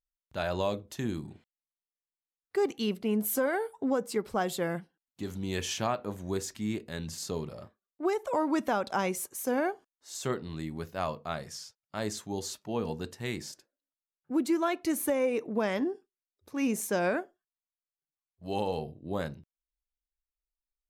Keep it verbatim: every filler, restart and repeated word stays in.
Dialogue two. Good evening, sir. What's your pleasure? Give me a shot of whiskey and soda. With or without ice, sir? Certainly without ice. Ice will spoil the taste. Would you like to say when? Please, sir. Whoa, when?